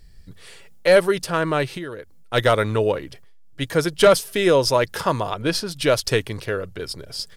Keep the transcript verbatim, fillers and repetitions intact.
Every time I hear it, I got annoyed because it just feels like, come on, this is just taking care of business.